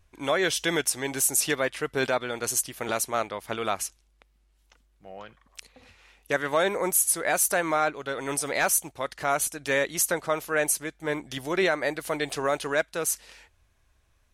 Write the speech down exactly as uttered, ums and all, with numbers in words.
neue Stimme, zumindest hier bei Triple Double, und das ist die von Lars Marendorf. Hallo Lars. Moin. Ja, wir wollen uns zuerst einmal oder in unserem ersten Podcast der Eastern Conference widmen. Die wurde ja am Ende von den Toronto Raptors